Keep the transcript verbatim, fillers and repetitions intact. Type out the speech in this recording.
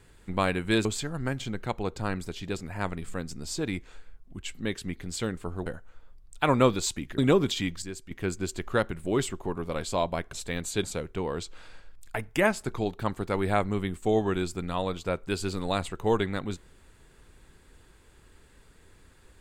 by to visit. Sarah mentioned a couple of times that she doesn't have any friends in the city, which makes me concerned for her. I don't know this speaker. I know that she exists because this decrepit voice recorder that I saw by Stan sits outdoors. I guess the cold comfort that we have moving forward is the knowledge that this isn't the last recording that was...